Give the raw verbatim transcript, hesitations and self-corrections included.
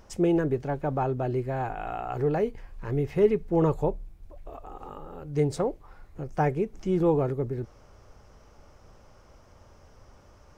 पाँच महिनाभित्रका बालबालिकाहरूलाई हामी फेरि पूर्ण खोप दिन्छौँ ताकि ती रोगहरूको विरुद्ध